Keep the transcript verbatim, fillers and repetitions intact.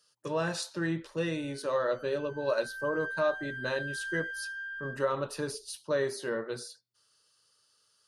The last three plays are available as photocopied manuscripts from Dramatists Play Service.